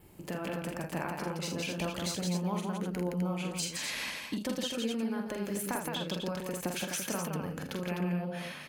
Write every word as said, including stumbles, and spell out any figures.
teoretyka teatru. Myślę, że te określenia można by było mnożyć. I to też czujemy na tej wystawie, że to był artysta wszechstronny, któremu